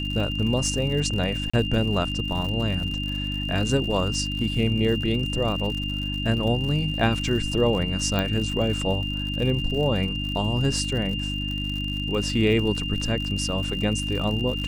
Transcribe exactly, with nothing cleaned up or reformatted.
that the mustanger's knife had been left upon land. As it was, he came near being throttled, and only after throwing aside his rifle and employing all his strength was he able to protect himself against the unlooked